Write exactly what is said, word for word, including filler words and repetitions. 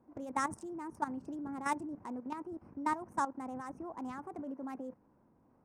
પ્રિયદાસજીના સ્વામી શ્રી મહારાજની અનુજ્ઞાથી નારોગ સાઉથના રહેવાસીઓ અને આફત પીડિતો માટે